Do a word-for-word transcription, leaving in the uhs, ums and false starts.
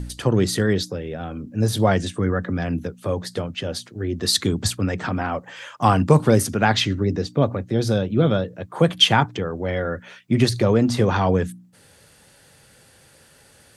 totally seriously. Um, and this is why I just really recommend that folks don't just read the scoops when they come out on book releases, but actually read this book. Like there's a, you have a, a quick chapter where you just go into how if